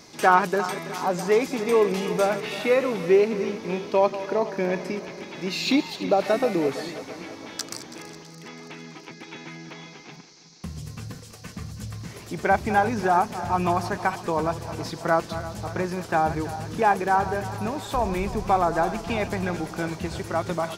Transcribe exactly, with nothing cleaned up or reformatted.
mostarda, azeite de oliva, cheiro verde e um toque crocante de chips de batata doce. E para finalizar, a nossa cartola, esse prato apresentável que agrada não somente o paladar de quem é pernambucano, que esse prato é bastante